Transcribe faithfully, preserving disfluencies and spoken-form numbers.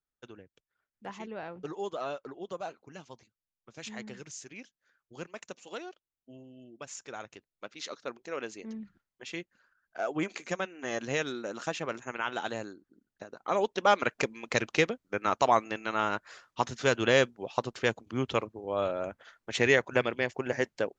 دولاب. ده ماشي. حلو قوي. الاوضه الاوضه بقى كلها فاضيه، ما فيهاش حاجه امم. غير السرير وغير مكتب صغير وبس كده، على كده ما فيش اكتر من كده ولا زياده. امم. ماشي. آه، ويمكن كمان اللي هي الخشبه اللي احنا بنعلق عليها البتاع ده. انا اوضتي بقى مركب مكركبه، لان طبعا ان انا حاطط فيها دولاب وحاطط فيها كمبيوتر ومشاريع كلها مرميه في كل حته،